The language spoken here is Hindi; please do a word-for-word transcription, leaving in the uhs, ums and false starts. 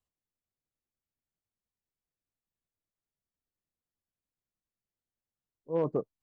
ओ तो